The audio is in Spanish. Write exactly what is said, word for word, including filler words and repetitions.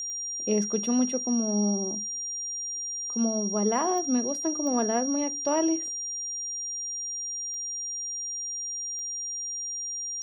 Escucho mucho como, como baladas, me gustan como baladas muy actuales.